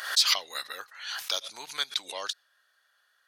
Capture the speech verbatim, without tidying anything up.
However, that movement towards